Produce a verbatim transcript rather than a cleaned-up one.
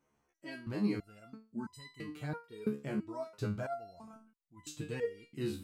and many of them were taken captive and brought to Babylon, which today is